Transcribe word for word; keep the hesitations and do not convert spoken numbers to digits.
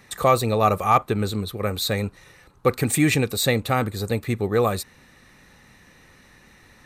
It's causing a lot of optimism is what I'm saying, but confusion at the same time, because I think people realize